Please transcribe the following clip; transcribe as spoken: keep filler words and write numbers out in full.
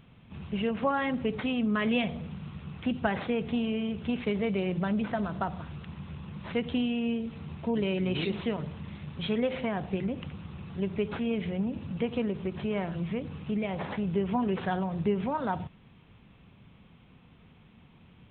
Je vois un petit Malien qui passait, qui, qui faisait des bambis à ma papa. Ceux qui coulent les, les oui. chaussures. Je l'ai fait appeler. Le petit est venu. Dès que le petit est arrivé, il est assis devant le salon, devant la